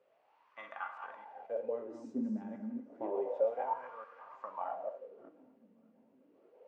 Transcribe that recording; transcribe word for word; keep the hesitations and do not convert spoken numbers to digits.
and after. More of a cinematic quality photo from our